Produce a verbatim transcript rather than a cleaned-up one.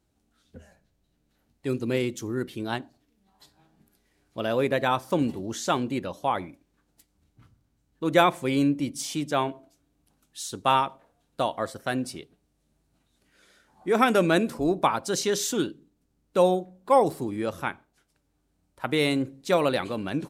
弟兄姊妹，主日平安。我来为大家诵读上帝的话语。路加福音第七章十八到二十三节。约翰的门徒把这些事都告诉约翰，他便叫了两个门徒，